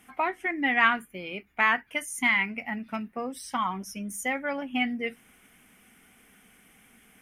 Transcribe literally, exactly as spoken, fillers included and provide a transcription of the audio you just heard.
Apart from Marathi, Phadke sang and composed songs in several Hindi